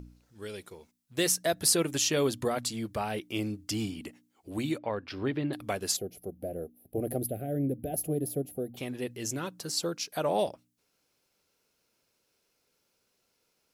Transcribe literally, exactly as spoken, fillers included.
Really cool. This episode of the show is brought to you by Indeed. We are driven by the search for better. But when it comes to hiring, the best way to search for a candidate is not to search at all.